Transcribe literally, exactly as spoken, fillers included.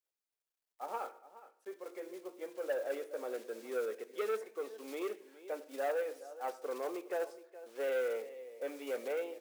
Ajá, ajá. Sí, porque al mismo tiempo hay este malentendido de que tienes que consumir cantidades astronómicas de M D M A